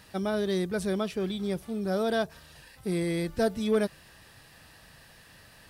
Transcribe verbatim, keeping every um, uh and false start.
La madre de Plaza de Mayo, línea fundadora. Eh, Tati, buenas.